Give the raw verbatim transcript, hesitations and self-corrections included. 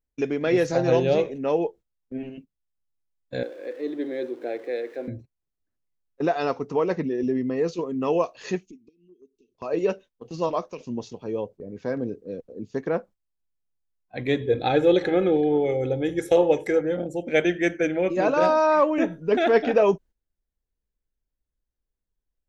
اللي بيميز هاني رمزي ان هو مم. ايه اللي بيميزه ك... ك... كمل. لا، انا كنت بقول لك اللي اللي بيميزه ان هو خفه دمه، التلقائيه بتظهر اكتر في المسرحيات، يعني فاهم ال- الفكره. جدا عايز اقول لك كمان، ولما يجي يصوت كده بيعمل صوت غريب جدا يموت من يا الضحك. لهوي، ده كفايه كده.